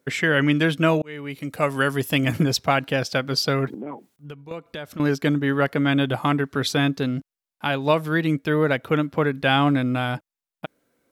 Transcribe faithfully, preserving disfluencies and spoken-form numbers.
For sure. I mean, there's no way we can cover everything in this podcast episode. No. The book definitely is going to be recommended one hundred percent, and I loved reading through it. I couldn't put it down, and uh,